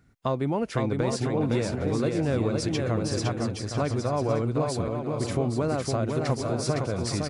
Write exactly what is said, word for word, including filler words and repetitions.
I'll be monitoring the basin all year and will let you know when such occurrences happen, like with Arwo and Blossom, which formed well outside of the tropical cyclone season.